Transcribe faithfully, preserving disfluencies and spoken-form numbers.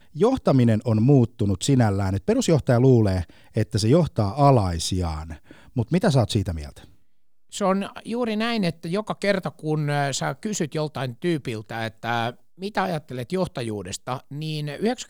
Johtaminen on muuttunut sinällään, että perusjohtaja luulee, että se johtaa alaisiaan, mutta mitä sä oot siitä mieltä? Se on juuri näin, että joka kerta kun sä kysyt joltain tyypiltä, että mitä ajattelet johtajuudesta, niin yhdeksänkymmentä